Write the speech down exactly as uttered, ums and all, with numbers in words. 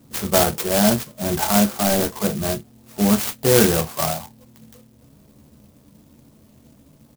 It's about jazz and hi-fi equipment for stereophile.